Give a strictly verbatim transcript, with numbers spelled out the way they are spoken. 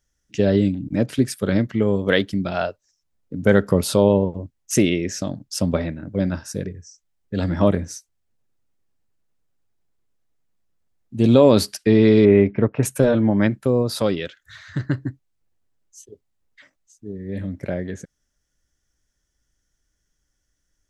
que hay en Netflix, por ejemplo, Breaking Bad, Better Call Saul. Sí, son, son buenas, buenas series, de las mejores. The Lost, eh, creo que hasta el momento Sawyer. Sí, sí, es un crack ese.